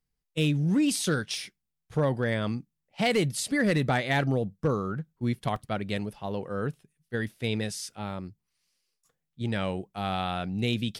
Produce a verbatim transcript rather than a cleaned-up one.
a research program headed, spearheaded by Admiral Byrd, who we've talked about again with Hollow Earth, very famous, um, you know, uh, Navy